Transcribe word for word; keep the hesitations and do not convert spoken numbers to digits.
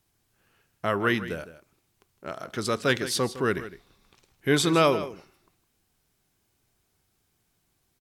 I read that because uh, I think it's so pretty. Here's another one.